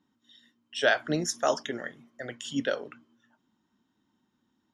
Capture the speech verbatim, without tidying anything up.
Japanese falconry and Aikidō.